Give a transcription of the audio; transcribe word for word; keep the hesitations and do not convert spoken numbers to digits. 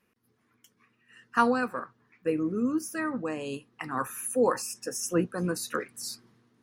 However, they lose their way and are forced to sleep in the streets.